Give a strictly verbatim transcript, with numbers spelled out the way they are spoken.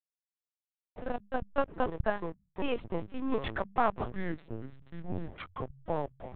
Песня Виничка папа. Песня Виничка папа.